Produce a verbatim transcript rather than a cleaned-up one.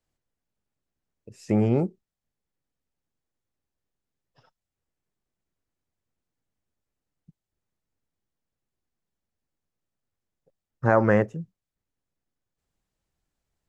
Sim, realmente.